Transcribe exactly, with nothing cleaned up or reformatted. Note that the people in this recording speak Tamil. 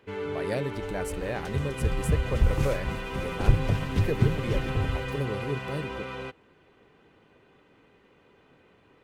பயாலஜி கிளாஸ்ல அனிமல்ஸை டிசெக்ட் பண்றப்ப என்னால நம்பவே முடியாது, அவ்வளவு அருவருப்பா இருக்கும்.